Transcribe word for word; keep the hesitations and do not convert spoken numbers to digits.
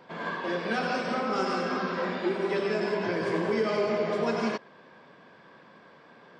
If nothing comes on, we will get them to pay. So we owe twenty.